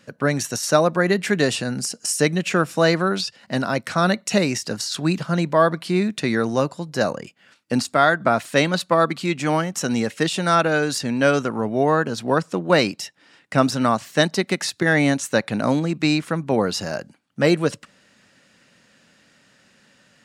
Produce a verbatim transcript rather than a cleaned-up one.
that brings the celebrated traditions, signature flavors, and iconic taste of Sweet Honey Barbecue to your local deli. Inspired by famous barbecue joints and the aficionados who know the reward is worth the wait, comes an authentic experience that can only be from Boar's Head. Made with